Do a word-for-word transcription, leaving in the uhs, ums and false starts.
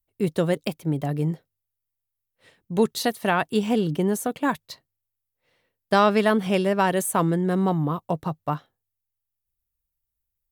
utover ettermiddagen. Bortsett fra i helgene, så klart. Da vil han heller være sammen med mamma og pappa.